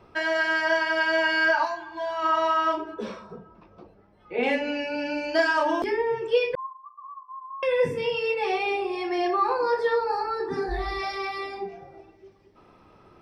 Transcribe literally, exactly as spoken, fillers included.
Allah innahu सीने में मौजूद है।